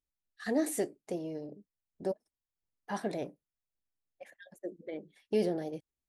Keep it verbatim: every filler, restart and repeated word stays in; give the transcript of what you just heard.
話すっていう、ど、パフレ、フランスで言うじゃないですか。